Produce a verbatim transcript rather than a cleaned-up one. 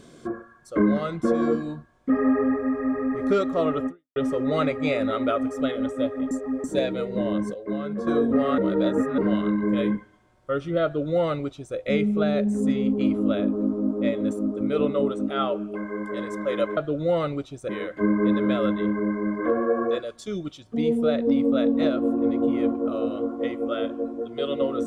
So one, two, you could call it a three, so one again, I'm about to explain in a second. Seven, one, so one, two, one, one, that's one, okay? First you have the one, which is an A flat, C, E flat, and this, the middle note is out, and it's played up. You have the one, which is here in the melody, then a two, which is B flat, D flat, F in the key of uh, A flat, the middle note is